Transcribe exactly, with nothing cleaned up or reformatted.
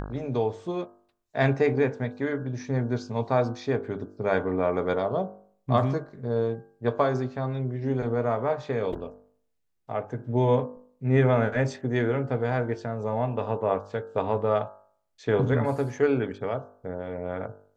Windows'u entegre etmek gibi bir düşünebilirsin. O tarz bir şey yapıyorduk driverlarla beraber. Hı hı. Artık e, yapay zekanın gücüyle beraber şey oldu. Artık bu Nirvana'ya çıktı diyebilirim. Tabii her geçen zaman daha da artacak, daha da şey olacak. Hı hı. Ama tabii şöyle de bir şey var. Ee,